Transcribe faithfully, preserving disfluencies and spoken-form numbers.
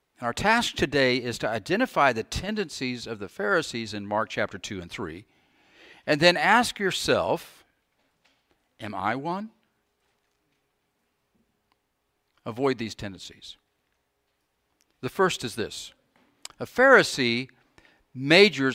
And our task today is to identify the tendencies of the Pharisees in Mark chapter two and three, and then ask yourself, am I one? Avoid these tendencies. The first is this. A Pharisee majors